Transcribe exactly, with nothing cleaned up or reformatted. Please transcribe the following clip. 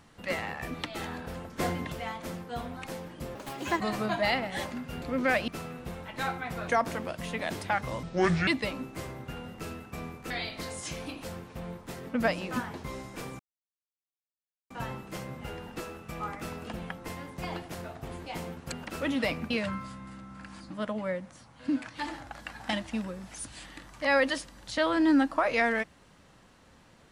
Bad. Yeah. Bad. Bad. What about you? I dropped my book. Dropped her book. She got tackled. What'd you think? Very interesting. What about you? Fun. Fun. Hard. It was good. Good. What'd you think? You. Little words. And a few words. Yeah, we're just chilling in the courtyard right